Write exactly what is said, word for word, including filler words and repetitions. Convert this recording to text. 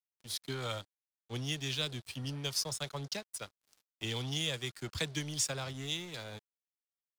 puisque euh, on y est déjà depuis mille neuf cent cinquante-quatre et on y est avec près de deux mille salariés, euh,